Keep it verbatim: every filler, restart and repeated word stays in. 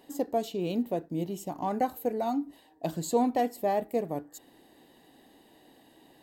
'n pasiënt wat mediese aandag verlang, 'n gesondheidswerker wat